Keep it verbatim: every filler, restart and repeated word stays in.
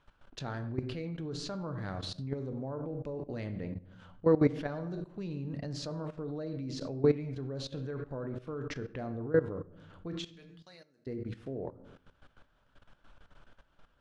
time we came to a summer house near the marble boat landing, where we found the Queen and some of her ladies awaiting the rest of their party for a trip down the river, which had been planned the day before.